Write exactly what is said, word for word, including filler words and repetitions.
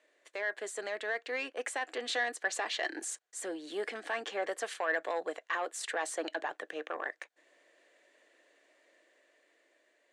therapists in their directory accept insurance for sessions, so you can find care that's affordable without stressing about the paperwork.